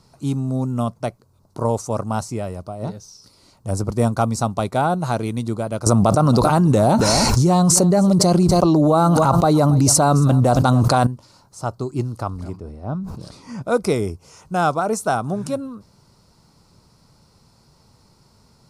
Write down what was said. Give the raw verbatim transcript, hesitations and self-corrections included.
Immunotek Proformasia ya Pak ya. Yes. Dan seperti yang kami sampaikan, hari ini juga ada kesempatan untuk Anda yang sedang mencari peluang apa yang bisa mendatangkan satu income gitu ya. Oke, okay. Nah Pak Arista, mungkin